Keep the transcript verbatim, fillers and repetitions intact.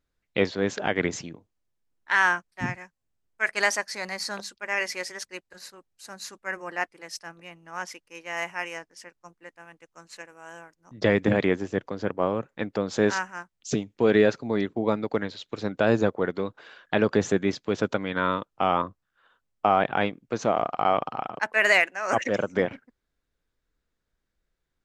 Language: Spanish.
Eso es agresivo. Ah, claro. Porque las acciones son súper agresivas y las criptos su- son súper volátiles también, ¿no? Así que ya dejarías de ser completamente conservador, ¿no? Ya dejarías de ser conservador. Entonces, Ajá. sí, podrías como ir jugando con esos porcentajes de acuerdo a lo que estés dispuesta también a, a, a, a, pues a, a, a- A perder, ¿no? a perder.